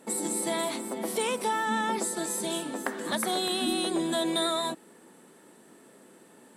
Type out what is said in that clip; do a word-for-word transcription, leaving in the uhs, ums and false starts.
Se quiser ficar sozinho, mas ainda não.